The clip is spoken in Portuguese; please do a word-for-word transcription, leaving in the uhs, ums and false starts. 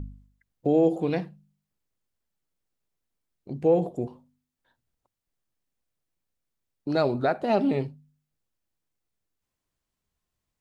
Porco, né? Um porco. Não, da terra mesmo.